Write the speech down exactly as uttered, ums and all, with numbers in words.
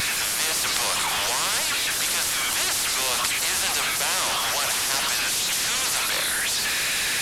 this book. Why? Because this book isn't about what happens to the bears.